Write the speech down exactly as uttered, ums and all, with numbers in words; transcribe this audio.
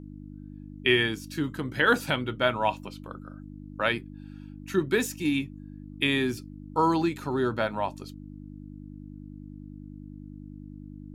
is to compare them to Ben Roethlisberger, right? Trubisky is early career Ben Roethlisberger.